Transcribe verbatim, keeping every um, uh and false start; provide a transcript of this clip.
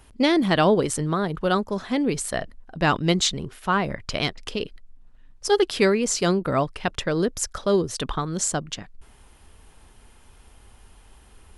Nan had always in mind what Uncle Henry said about mentioning fire to Aunt Kate, so the curious young girl kept her lips closed upon the subject.